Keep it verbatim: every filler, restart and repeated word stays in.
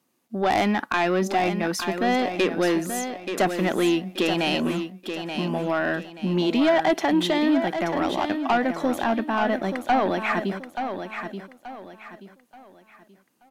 when I was diagnosed with it, it was definitely gaining more media attention. Like there were a lot of articles out about it. Like, oh, like have you, oh, like have you, oh, like have you, oh, like have you.